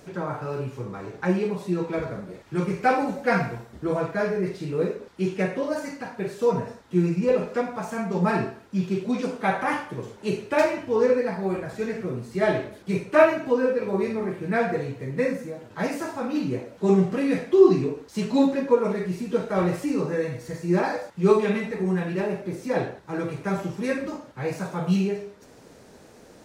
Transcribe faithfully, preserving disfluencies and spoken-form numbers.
trabajadores informales. Ahí hemos sido claros también. Lo que estamos buscando los alcaldes de Chiloé es que a todas estas personas que hoy día lo están pasando mal y que cuyos catastros están en poder de las gobernaciones provinciales, que están en poder del gobierno regional, de la intendencia, a esas familias, con un previo estudio, si cumplen con los requisitos establecidos de necesidades y obviamente con una mirada especial a lo que están sufriendo, a esas familias